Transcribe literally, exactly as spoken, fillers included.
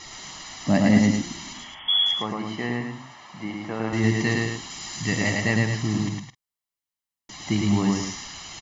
but as conditions deteriorated, the attempt to think worse.